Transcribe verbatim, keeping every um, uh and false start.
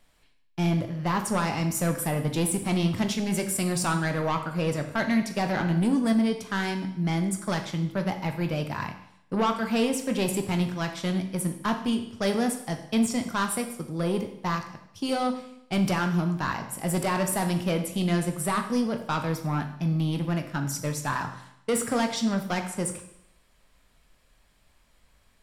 And that's why I'm so excited that JCPenney and country music singer-songwriter Walker Hayes are partnering together on a new limited-time men's collection for the everyday guy. The Walker Hayes for JCPenney collection is an upbeat playlist of instant classics with laid-back appeal and down-home vibes. As a dad of seven kids, he knows exactly what fathers want and need when it comes to their style. This collection reflects his